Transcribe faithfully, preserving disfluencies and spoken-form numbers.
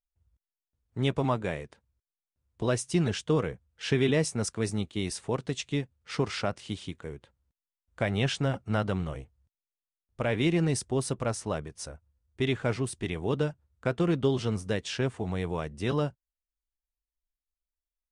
Не помогает. Пластины шторы, шевелясь на сквозняке из форточки, шуршат, хихикают. Конечно, надо мной. Проверенный способ расслабиться. Перехожу с перевода, который должен сдать шефу моего отдела,